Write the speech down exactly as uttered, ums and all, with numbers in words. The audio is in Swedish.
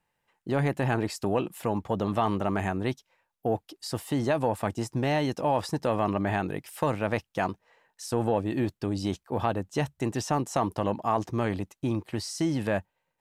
Jag heter Henrik Ståhl från podden Vandra med Henrik och Sofia var faktiskt med i ett avsnitt av Vandra med Henrik förra veckan. Så var vi ute och gick och hade ett jätteintressant samtal om allt möjligt inklusive